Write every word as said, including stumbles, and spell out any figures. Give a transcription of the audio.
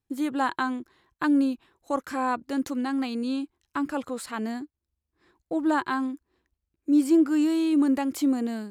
जेब्ला आं आंनि हर्खाब दोनथुमनांनायनि आंखालखौ सानो, अब्ला आं मिजिं गैयै मोन्दांथि मोनो।